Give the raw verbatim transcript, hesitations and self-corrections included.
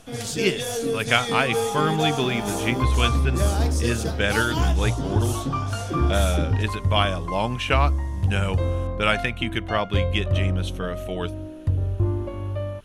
Is. Like, I, I firmly believe that Jameis Winston is better than Blake Bortles. Uh, is it by a long shot? No. But I think you could probably get Jameis for a fourth.